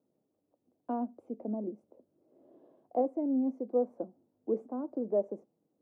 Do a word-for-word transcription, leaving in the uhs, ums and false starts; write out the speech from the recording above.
A psicanalista. Essa é a minha situação. O status dessa